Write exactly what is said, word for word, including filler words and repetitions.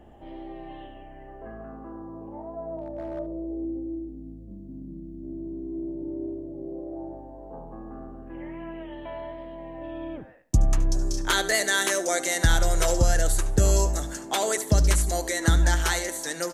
I've been out here working, I don't know what else to do. Uh, always fucking smoking, I'm the highest in the